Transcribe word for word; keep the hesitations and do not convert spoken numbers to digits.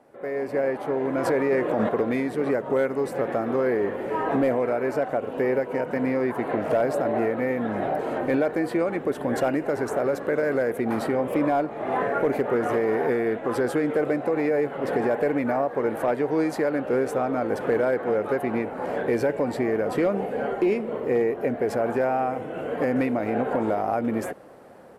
P S ha hecho una serie de compromisos y acuerdos tratando de mejorar esa cartera que ha tenido dificultades también en, en la atención, y pues con Sanitas está a la espera de la definición final, porque pues de, eh, el proceso de interventoría pues que ya terminaba por el fallo judicial, entonces estaban a la espera de poder definir esa consideración y eh, empezar ya, eh, me imagino, con la administración.